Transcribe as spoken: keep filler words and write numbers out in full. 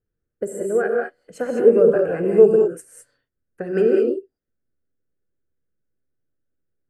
بس اللي هو شعبي اوفر بقى، يعني هوبت. فاهماني؟